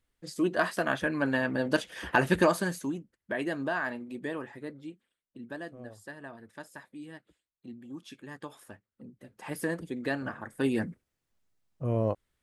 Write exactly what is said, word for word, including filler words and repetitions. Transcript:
السويد احسن عشان ما ن- ما نقدرش. على فكره اصلا السويد بعيدا بقى عن الجبال والحاجات دي، البلد اه. نفسها لو هتتفسح فيها، البيوت شكلها تحفه، انت بتحس ان انت في الجنه حرفيا. اه.